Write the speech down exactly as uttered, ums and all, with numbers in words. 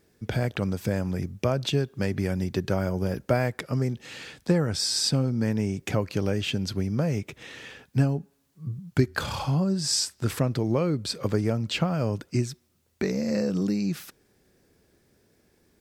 impact on the family budget. Maybe I need to dial that back. I mean, there are so many calculations we make. Now, because the frontal lobes of a young child is barely